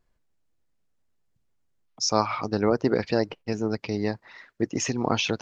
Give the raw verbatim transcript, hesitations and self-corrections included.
صح، دلوقتي بقى في أجهزة ذكية بتقيس المؤشرات